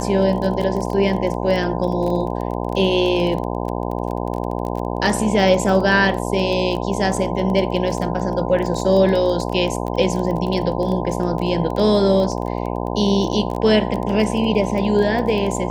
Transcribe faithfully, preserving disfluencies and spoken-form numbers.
espacio en donde los estudiantes puedan como eh, así sea desahogarse, quizás entender que no están pasando por eso solos, que es, es un sentimiento común que estamos viviendo todos, y, y poder recibir esa ayuda de ese